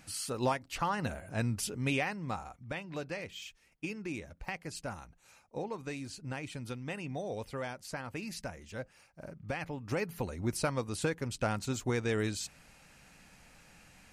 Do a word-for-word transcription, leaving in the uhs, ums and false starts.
like China and Myanmar, Bangladesh, India, Pakistan. All of these nations and many more throughout Southeast Asia uh, battle dreadfully with some of the circumstances where there is